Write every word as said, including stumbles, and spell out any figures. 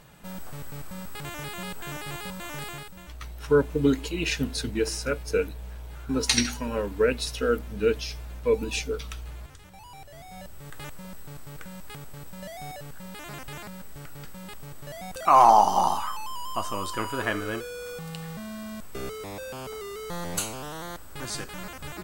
For a publication to be accepted, it must be from a registered Dutch publisher. Oh, I thought I was going for the Hemmerling. That's it.